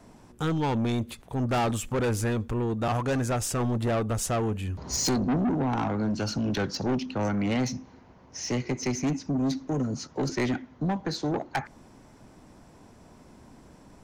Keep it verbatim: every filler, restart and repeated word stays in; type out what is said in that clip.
anualmente com dados, por exemplo, da Organização Mundial da Saúde? Segundo a Organização Mundial de Saúde, que é a O M S, cerca de seiscentos milhões por ano, ou seja, uma pessoa a